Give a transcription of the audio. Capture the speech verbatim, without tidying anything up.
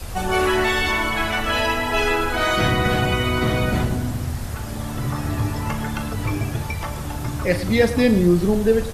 S B S ਦੇ news room ਦੇ ਵਿੱਚ